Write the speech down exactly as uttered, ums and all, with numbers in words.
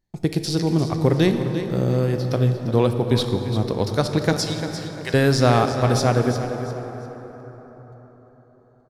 Piky tečka cé zet lomeno akordy, je to tady dole v popisku, na to odkaz klikací, kde za padesát devět